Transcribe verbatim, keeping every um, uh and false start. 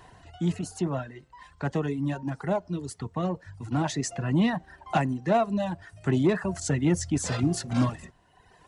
и фестивалей, который неоднократно выступал в нашей стране, а недавно приехал в Советский Союз вновь.